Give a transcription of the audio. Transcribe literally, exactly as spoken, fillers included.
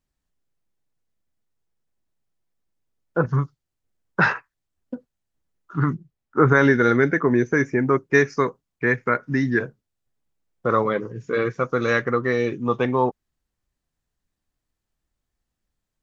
O sea, literalmente comienza diciendo queso, quesadilla. Pero bueno, ese- esa pelea creo que no tengo.